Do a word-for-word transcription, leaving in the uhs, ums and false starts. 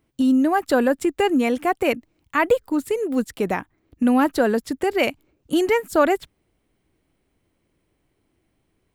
ᱤᱧ ᱱᱚᱶᱟ ᱪᱚᱞᱚᱛ ᱪᱤᱛᱟᱹᱨ ᱧᱮᱞ ᱠᱟᱛᱮᱫ ᱟᱹᱰᱤ ᱠᱩᱥᱤᱧ ᱵᱩᱡᱷ ᱠᱮᱫᱟ ᱾ ᱱᱚᱶᱟ ᱪᱚᱞᱚᱛ ᱪᱤᱛᱟᱹᱨ ᱨᱮ ᱤᱧᱨᱮᱱ ᱥᱚᱨᱮᱥ